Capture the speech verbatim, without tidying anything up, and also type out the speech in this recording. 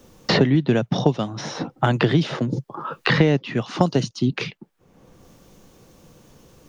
celui de la province, un griffon, créature fantastique,